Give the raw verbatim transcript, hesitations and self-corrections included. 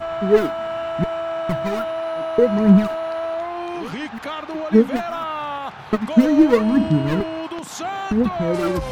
Ricardo Oliveira, gol do Santos.